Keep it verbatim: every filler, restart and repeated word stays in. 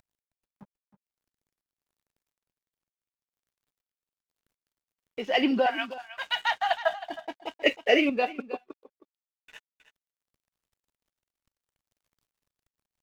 اسألي مجرب. اسألي مجرب.